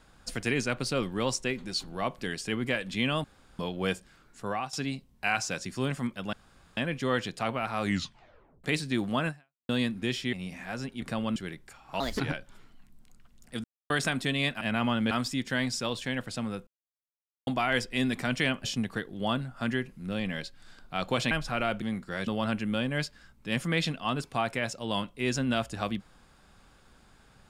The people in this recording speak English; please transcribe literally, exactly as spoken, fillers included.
For today's episode of Real Estate Disruptors, today we got Gino with Ferocity Assets. He flew in from Atlanta, Georgia, to talk about how he's paid to do one and a half million this year, and he hasn't even come one to college yet. If it's the first time tuning in, and I'm on a mission, I'm Steve Trang, sales trainer for some of the home buyers in the country. I'm mission to create one hundred millionaires. Uh, question times: how do I even graduate to one hundred millionaires? The information on this podcast alone is enough to help you